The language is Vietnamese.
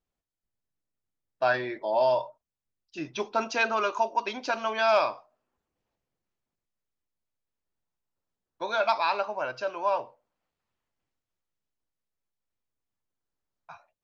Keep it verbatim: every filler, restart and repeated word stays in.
Tay có, chỉ trục thân trên thôi là không có tính chân đâu nhá. Có nghĩa là đáp án là không phải là chân đúng không?